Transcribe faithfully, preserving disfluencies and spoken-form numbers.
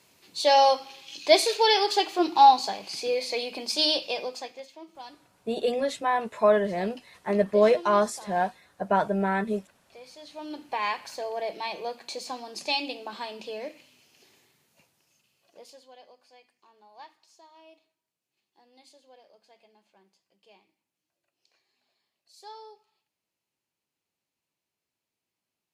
So this is what it looks like from all sides. See, so you can see it looks like this from front. The Englishman prodded him, and the boy asked her about the man who... This is from the back, so what it might look to someone standing behind here. This is what it looks like on the left side, and this is what it looks like in the front again. So...